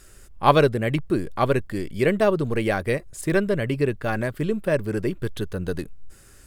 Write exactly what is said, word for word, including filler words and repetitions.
அவரது நடிப்பு அவருக்கு இரண்டாவது முறையாக சிறந்த நடிகருக்கான ஃபிலிம்பேர் விருதைப் பெற்றுத் தந்தது.